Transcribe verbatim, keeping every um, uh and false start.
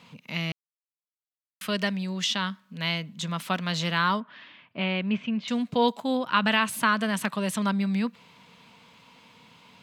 é, fã da Miúcha, né, de uma forma geral, é, me senti um pouco abraçada nessa coleção da Miu Miu.